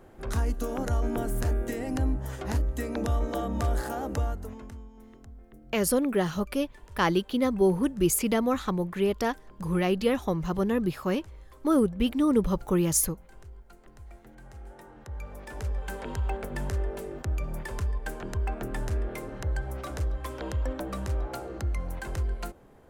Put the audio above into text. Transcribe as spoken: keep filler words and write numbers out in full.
এজন গ্ৰাহকে কালি কিনা বহুত বেছি দামৰ সামগ্ৰী এটা ঘূৰাই দিয়াৰ সম্ভাৱনাৰ বিষয়ে মই উদ্বিগ্ন অনুভৱ কৰি আছোঁ।